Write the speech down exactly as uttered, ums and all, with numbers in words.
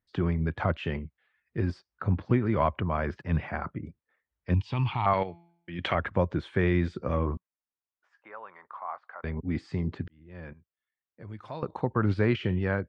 doing the touching is completely optimized and happy. And somehow you talk about this phase of scaling and cost cutting we seem to be in. And we call it corporatization, yet